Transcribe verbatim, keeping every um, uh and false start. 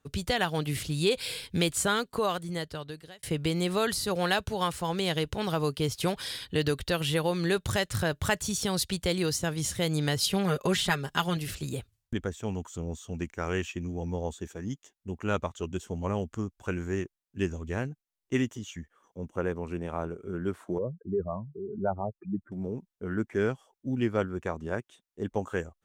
L'hôpital a rendu Flier. Médecins, coordinateurs de greffe et bénévoles seront là pour informer et répondre à vos questions. Le docteur Jérôme Leprêtre, praticien hospitalier au service réanimation au CHAM, a rendu Flier. Les patients donc, sont, sont déclarés chez nous en mort encéphalique. Donc là, à partir de ce moment-là, on peut prélever les organes et les tissus. On prélève en général euh, le foie, les reins, euh, la rate, les poumons, euh, le cœur ou les valves cardiaques et le pancréas.